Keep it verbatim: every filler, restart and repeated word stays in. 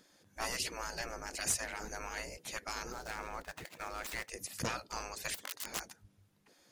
و یک معلم مدرسه راهنمایی که به آنها در مورد تکنولوژی دیجیتال آموزش میدهد.